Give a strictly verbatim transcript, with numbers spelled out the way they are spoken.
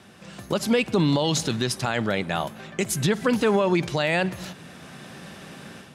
Let's make the most of this time right now. It's different than what we planned,